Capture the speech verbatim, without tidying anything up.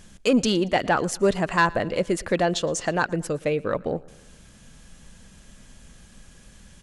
Indeed, that doubtless would have happened if his credentials had not been so favorable.